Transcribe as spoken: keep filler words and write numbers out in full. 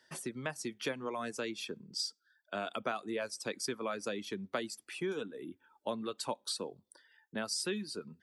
massive, massive generalizations uh, about the Aztec civilization based purely on Le Toxel. Now, Susan